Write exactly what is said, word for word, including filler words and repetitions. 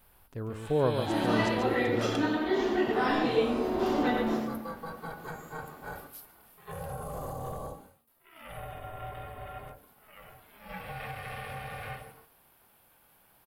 There were four of us boys as I